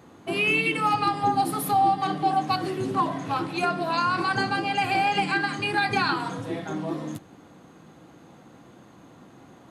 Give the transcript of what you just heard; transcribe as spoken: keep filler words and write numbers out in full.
Ino amang ngososomang poro patudunok mak. Iya buhama namang ele-ele anak ni raja.